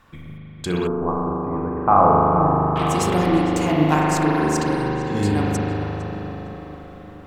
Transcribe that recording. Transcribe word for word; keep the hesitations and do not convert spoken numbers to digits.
do with what happened to the cow. So you sort of need ten backstories to, to know what's going on.